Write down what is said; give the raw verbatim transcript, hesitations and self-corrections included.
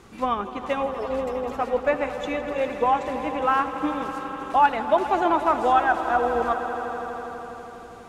Ivan, que tem o, o, o sabor pervertido, ele gosta, inclusive lá. Hum, olha, vamos fazer o nosso agora. O,